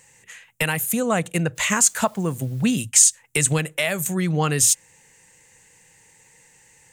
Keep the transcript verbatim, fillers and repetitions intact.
And I feel like in the past couple of weeks is when everyone is